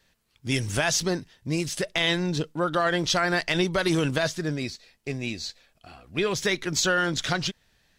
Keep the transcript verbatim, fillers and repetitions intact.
The investment needs to end regarding China. Anybody who invested in these in these uh, real estate concerns, country